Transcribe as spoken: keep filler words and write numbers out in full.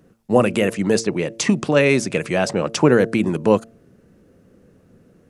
One, again, if you missed it, we had two plays. Again, if you ask me on Twitter at Beating the Book,